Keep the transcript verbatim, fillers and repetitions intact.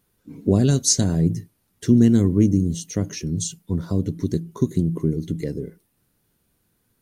While outside, two men are reading instructions on how to put a cooking grill together.